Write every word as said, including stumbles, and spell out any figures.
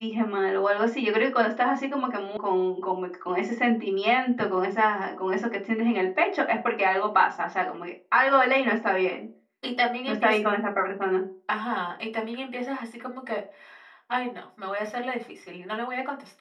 dije mal o algo así. Yo creo que cuando estás así como que mu con como que con ese sentimiento, con esa con eso que sientes en el pecho, es porque algo pasa, o sea, como que algo de ley no está bien, Y también no está bien empieza, con esa persona. ajá, y también empiezas así como que, ay no, me voy a hacer la difícil y no le voy a contestar.